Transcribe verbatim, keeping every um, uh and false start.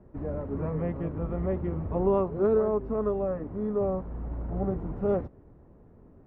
Does that make it, does it make it a lot better? I'm trying to, like, you know, I wanted to touch.